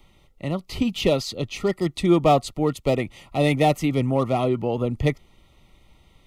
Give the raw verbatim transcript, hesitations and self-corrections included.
and he'll teach us a trick or two about sports betting. I think that's even more valuable than pick.